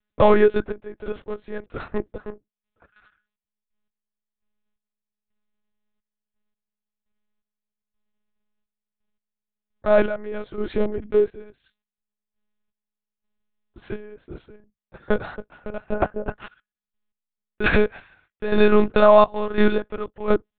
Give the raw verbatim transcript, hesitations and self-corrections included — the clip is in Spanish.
Obvio, setenta y tres por ciento. Ay, la mía sucia mil veces. Sí, sí, sí. Tener un trabajo horrible, pero poder